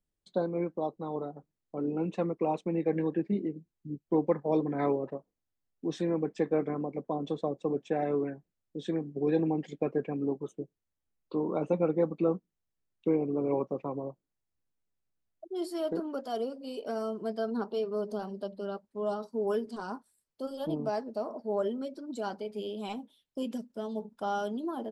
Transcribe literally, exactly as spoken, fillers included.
इस टाइम में भी प्रार्थना हो रहा है, और लंच हमें क्लास में नहीं करनी होती थी, एक प्रॉपर हॉल बनाया हुआ था, उसी में बच्चे कर रहे हैं, मतलब पाँच सौ सात सौ बच्चे आए हुए हैं, उसी में भोजन मंत्र करते थे हम लोग उसमें। तो ऐसा करके मतलब पेड़ लगा होता था हमारा। जैसे फिर तुम बता रहे हो कि अ, मतलब वहाँ पे वो था, मतलब पूरा पूरा हॉल था। तो यार एक हम्म, बात बताओ, हॉल में तुम जाते थे हैं, कोई धक्का मुक्का नहीं मारा